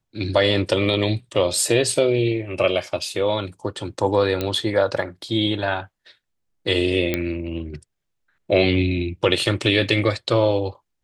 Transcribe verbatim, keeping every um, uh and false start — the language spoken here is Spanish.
Vaya entrando en un proceso de relajación, escucha un poco de música tranquila. eh, un, por ejemplo, yo tengo estos